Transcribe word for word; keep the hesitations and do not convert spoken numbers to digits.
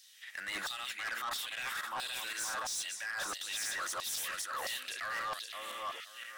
And the economy might have also been and our